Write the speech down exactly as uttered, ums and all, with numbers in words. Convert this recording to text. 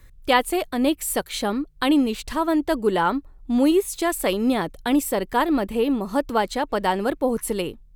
त्याचे अनेक सक्षम आणि निष्ठावंत गुलाम मुईझच्या सैन्यात आणि सरकारमध्ये महत्त्वाच्या पदांवर पोहोचले.